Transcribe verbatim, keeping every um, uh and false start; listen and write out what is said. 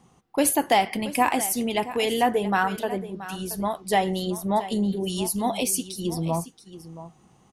Questa tecnica è simile a quella dei mantra del buddismo, jainismo, induismo e sikhismo.